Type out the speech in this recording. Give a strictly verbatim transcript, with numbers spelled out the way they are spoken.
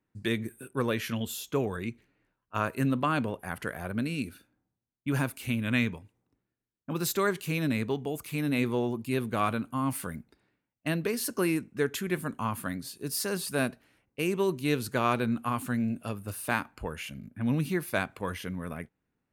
big relational story uh, in the Bible after Adam and Eve. You have Cain and Abel. And with the story of Cain and Abel, both Cain and Abel give God an offering. And basically, they're two different offerings. It says that Abel gives God an offering of the fat portion. And when we hear fat portion, we're like,